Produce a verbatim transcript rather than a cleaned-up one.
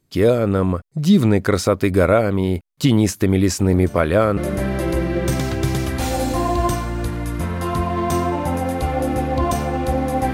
океаном, дивной красоты горами, тенистыми лесными полянами.